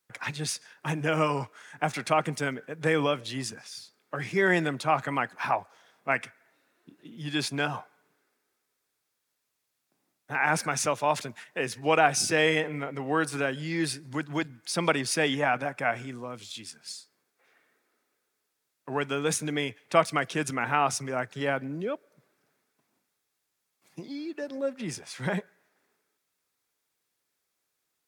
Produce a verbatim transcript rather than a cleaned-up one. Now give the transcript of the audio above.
I just, I know after talking to them, they love Jesus. Or hearing them talk, I'm like, wow, like, you just know. I ask myself often, is what I say and the words that I use, would, would somebody say, yeah, that guy, he loves Jesus? Or would they listen to me talk to my kids in my house and be like, yeah, nope, he doesn't love Jesus, right?